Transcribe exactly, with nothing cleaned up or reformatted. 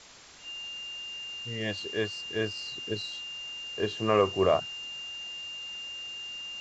Y es, es, es, es, es una locura.